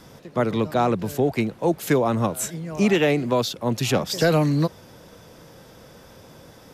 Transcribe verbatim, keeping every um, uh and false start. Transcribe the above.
waar de lokale bevolking ook veel aan had. Iedereen was enthousiast.